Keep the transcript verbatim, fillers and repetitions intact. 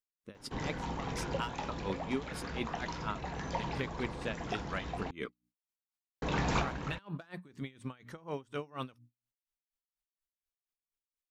That's x x idaho u s a dot com and pick which set is right for you. All right, now back with me is my co-host over on the